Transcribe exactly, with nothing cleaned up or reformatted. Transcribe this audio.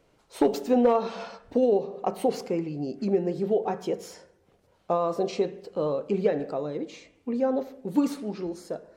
Собственно, по отцовской линии именно его отец, значит, Илья Николаевич Ульянов, выслужился